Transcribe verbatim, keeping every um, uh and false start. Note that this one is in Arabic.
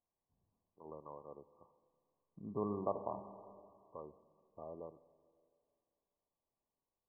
الله ينور عليك، صح. دول الأربعة. طيب تعالى